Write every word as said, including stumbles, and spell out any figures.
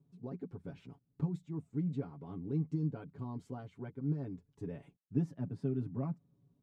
like a professional. Post your free job on linkedin dot com slash recommend today. This episode is brought